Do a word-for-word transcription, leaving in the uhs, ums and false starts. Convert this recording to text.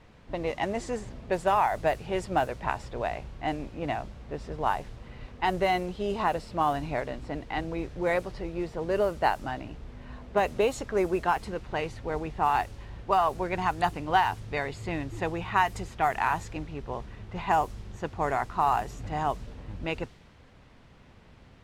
And this is bizarre, but his mother passed away, and you know, this is life. And then he had a small inheritance, and, and we were able to use a little of that money. But basically we got to the place where we thought, well, we're gonna have nothing left very soon. So we had to start asking people to help support our cause, to help make it